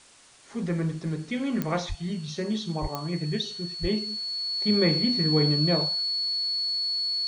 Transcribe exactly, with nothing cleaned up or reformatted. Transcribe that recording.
Fuddem n tmetti i nebɣa seg yidisan-is merra, idles, tutlayt, timagit d wayen-nniḍen.